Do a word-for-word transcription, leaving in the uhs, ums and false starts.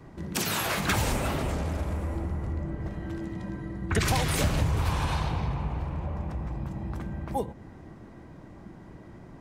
Repulsor. Oh.